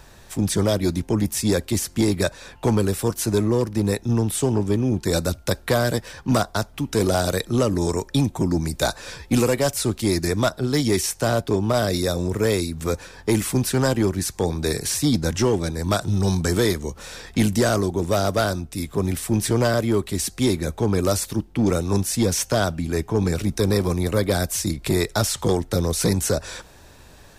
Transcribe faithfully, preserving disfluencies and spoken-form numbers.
Funzionario di polizia che spiega come le forze dell'ordine non sono venute ad attaccare ma a tutelare la loro incolumità. Il ragazzo chiede: ma lei è stato mai a un rave? E il funzionario risponde: sì, da giovane, ma non bevevo. Il dialogo va avanti con il funzionario che spiega come la struttura non sia stabile come ritenevano i ragazzi che ascoltano senza